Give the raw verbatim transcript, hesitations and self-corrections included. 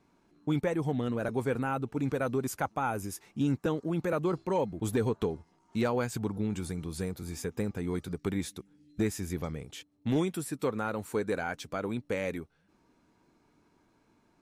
O Império Romano era governado por imperadores capazes, e então o imperador Probo os derrotou, e aos Burgúndios em duzentos e setenta e oito depois de Cristo, decisivamente. Muitos se tornaram foederati para o Império,